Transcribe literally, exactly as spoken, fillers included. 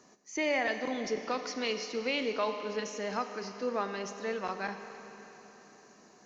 Seejärel tungsid kaks meest juveelikauplusesse ja hakkasid turvameest relvaga.